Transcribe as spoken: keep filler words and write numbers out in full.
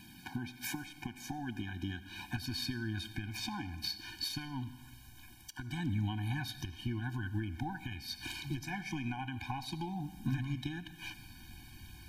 first put forward the idea as a serious bit of science. So, again, you want to ask, did Hugh Everett read Borges? It's actually not impossible that he did,